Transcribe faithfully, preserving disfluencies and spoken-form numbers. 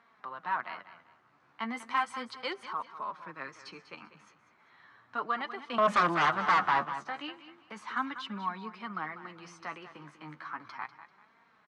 about it. And this passage is helpful for those two things. But one of the things I love about Bible study is how much more you can learn when you study things in context.